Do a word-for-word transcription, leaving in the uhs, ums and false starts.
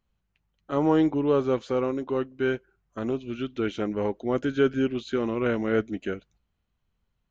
اما این گروه از افسران کاگ به هنوز وجود داشتند و حکومت جدید روسیه آنها را حمایت می‌کرد.